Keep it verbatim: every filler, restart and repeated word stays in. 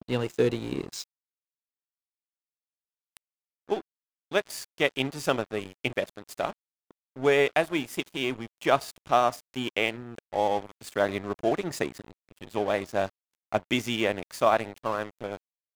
nearly thirty years. Well, let's get into some of the investment stuff. Where, as we sit here, we've just passed the end of Australian reporting season, which is always a, a busy and exciting time for